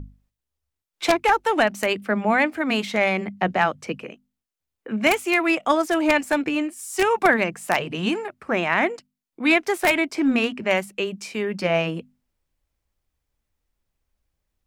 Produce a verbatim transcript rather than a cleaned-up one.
Check out the website for more information about ticketing. This year, we also have something super exciting planned. We have decided to make this a two-day